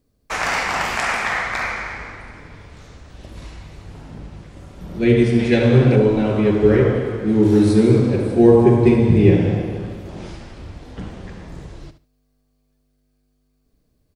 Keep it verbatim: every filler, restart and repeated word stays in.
Ladies and gentlemen, there will now be a break. We will resume at four fifteen p m